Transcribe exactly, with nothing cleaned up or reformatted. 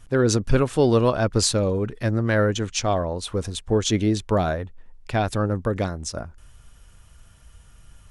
There is a pitiful little episode in the marriage of Charles with his Portuguese bride, Catherine of Braganza.